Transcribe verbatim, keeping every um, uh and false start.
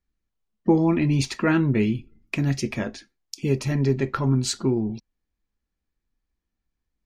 Born in East Granby, Connecticut, he attended the common schools.